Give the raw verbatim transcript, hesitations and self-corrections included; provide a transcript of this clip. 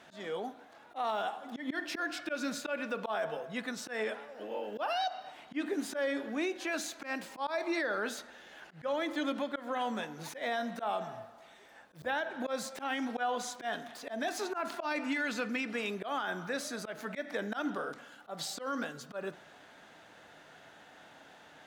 you. Uh, your, your church doesn't study the Bible. You can say, what? You can say, we just spent five years going through the book of Romans, and um, that was time well spent. And this is not five years of me being gone. This is, I forget the number of sermons, but it